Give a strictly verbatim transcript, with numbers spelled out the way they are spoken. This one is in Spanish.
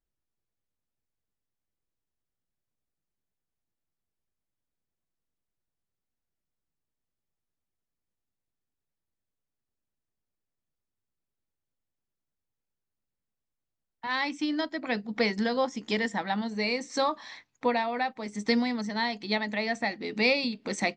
Ay, sí, no te preocupes. Luego, si quieres, hablamos de eso. Por ahora, pues estoy muy emocionada de que ya me traigas al bebé y pues aquí